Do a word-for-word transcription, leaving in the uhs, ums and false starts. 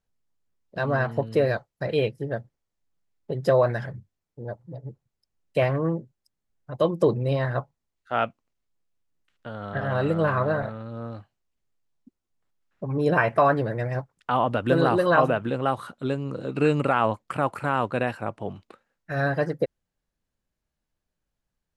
แล้วอืมาพบเจอกับมพระเอกที่แบบเป็นโจรนะครับแบบเหมือนแก๊งต้มตุ๋นเนี่ยครับครับเอ่อ่าเรื่องอราวก็ผมมีหลายตอนอยู่เหมือนกันครับเอาเอาแบบเรื่เรื่อองราวงเรื่องราวเอาแบบเรื่องเล่าเรื่องเรื่องราวคร่าวๆก็ได้ครับผมอ่าก็จะเป็น